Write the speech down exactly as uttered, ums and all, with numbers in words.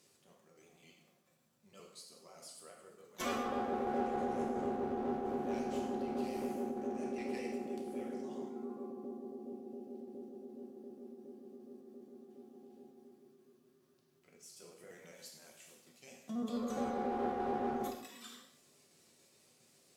don't really need notes that last forever, but when natural decay, and that decay can be very long. But it's still a very nice natural decay.